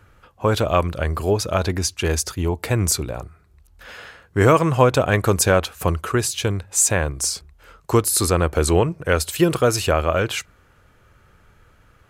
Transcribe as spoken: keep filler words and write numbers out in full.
heute Abend ein großartiges Jazz-Trio kennenzulernen. Wir hören heute ein Konzert von Christian Sands. Kurz zu seiner Person: Er ist vierunddreißig Jahre alt,